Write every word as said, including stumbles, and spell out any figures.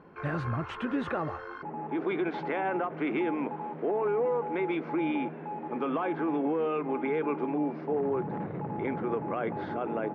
There's much to discover. If we can stand up to him, all Europe may be free, and the light of the world will be able to move forward into the bright sunlight.